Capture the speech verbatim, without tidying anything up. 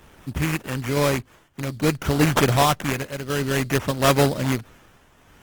compete, enjoy, you know, good collegiate hockey at a, at a very, very different level, and you've